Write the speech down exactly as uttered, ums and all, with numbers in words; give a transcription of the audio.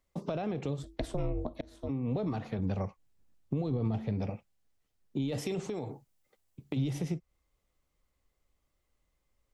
parámetros es un, es un buen margen de error, muy buen margen de error. Y así nos fuimos. Y ese